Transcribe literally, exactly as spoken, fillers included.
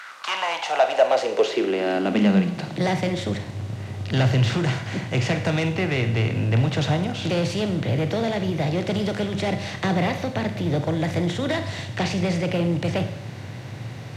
¿Quién le ha hecho la vida más imposible a la bella Dorita? La censura. La censura, exactamente, de, de, de muchos años. De siempre, de toda la vida. Yo he tenido que luchar a brazo partido con la censura casi desde que empecé.